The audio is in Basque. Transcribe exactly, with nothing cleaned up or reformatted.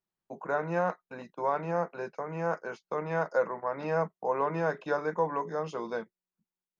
Ukraina, Lituania, Letonia, Estonia, Errumania, Polonia ekialdeko blokean zeuden.